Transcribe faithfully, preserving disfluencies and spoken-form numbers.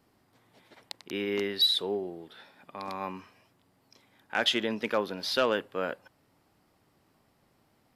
is sold. Um, I actually didn't think I was going to sell it, but